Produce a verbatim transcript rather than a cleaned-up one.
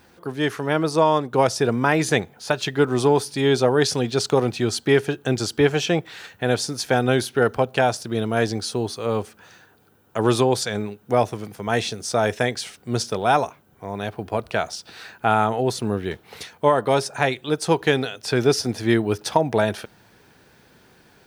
Review from Amazon. Guy said, amazing. Such a good resource to use. I recently just got into your spear into spearfishing and have since found Noob Spearo podcast to be an amazing source of a resource and wealth of information. So thanks, Mister Lala on Apple Podcasts. Um, awesome review. All right, guys. Hey, let's hook in to this interview with Tom Blandford.